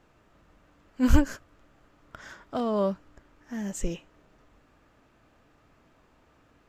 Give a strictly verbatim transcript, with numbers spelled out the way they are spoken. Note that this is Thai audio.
เอออ่าสิ